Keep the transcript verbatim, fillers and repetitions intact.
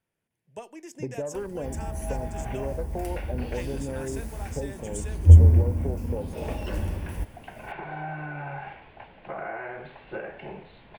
But we just need the that government sends political and hey, ordinary listen, papers to the local circle. Uh, five seconds.